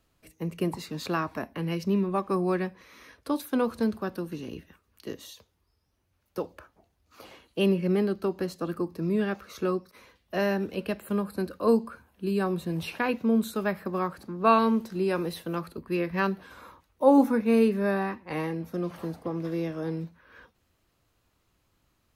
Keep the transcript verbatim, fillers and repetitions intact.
En het kind is gaan slapen en hij is niet meer wakker geworden tot vanochtend kwart over zeven. Dus top. Enige minder top is dat ik ook de muur heb gesloopt. Um, ik heb vanochtend ook Liam zijn scheidmonster weggebracht. Want Liam is vannacht ook weer gaan overgeven. En vanochtend kwam er weer een